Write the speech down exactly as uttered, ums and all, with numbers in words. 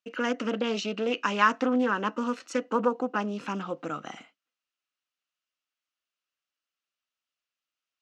zvykle tvrdé židli a já trůnila na pohovce po boku paní van Hoprové.